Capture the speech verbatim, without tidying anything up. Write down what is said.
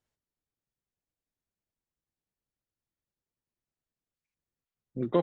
มันก็